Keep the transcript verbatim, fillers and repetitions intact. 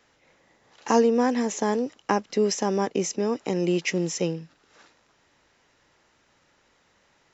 Aliman Hassan Abdul Samad Ismail and Lee Choon Seng